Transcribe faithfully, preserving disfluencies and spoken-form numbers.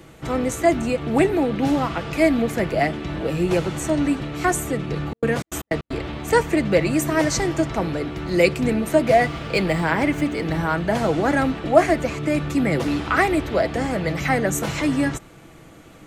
طن الثدي، والموضوع كان مفاجأة، وهي بتصلي حست بكورة في الثدي. سافرت باريس علشان تطمن، لكن المفاجأة إنها عرفت إنها عندها ورم وهتحتاج كيماوي. عانت وقتها من حالة صحية